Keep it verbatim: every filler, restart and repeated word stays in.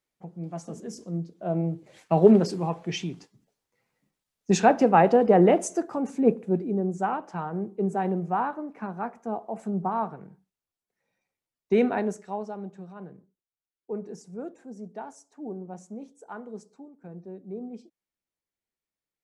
gucken, was das ist und ähm, warum das überhaupt geschieht. Sie schreibt hier weiter, der letzte Konflikt wird Ihnen Satan in seinem wahren Charakter offenbaren, dem eines grausamen Tyrannen. Und es wird für Sie das tun, was nichts anderes tun könnte, nämlich